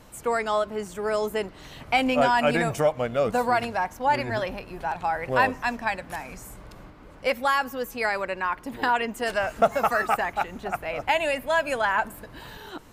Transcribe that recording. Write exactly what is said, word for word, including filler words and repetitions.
storing all of his drills and ending I, on I you didn't know drop my notes. The running backs. Well, I didn't really hit you that hard. Well, I'm I'm kind of nice. If Labs was here, I would have knocked him out into the, the first section. Just saying. Anyways, love you, Labs.